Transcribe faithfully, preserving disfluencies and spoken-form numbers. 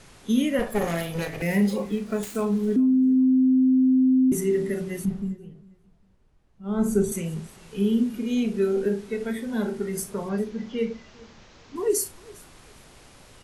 ir até lá em Ilha Grande e passar o número. Eu quero ver esse inteirinho. Nossa, assim, incrível. Eu fiquei apaixonada pela história, porque não